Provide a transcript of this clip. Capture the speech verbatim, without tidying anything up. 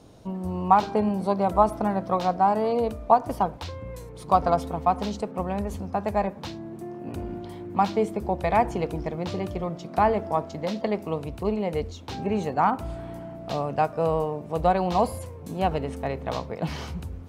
Marte în zodia voastră, în retrogradare, poate să scoate la suprafață niște probleme de sănătate care... Marte este cu operațiile, cu intervențiile chirurgicale, cu accidentele, cu loviturile, deci grijă, da? Dacă vă doare un os, ia vedeți care e treaba cu el.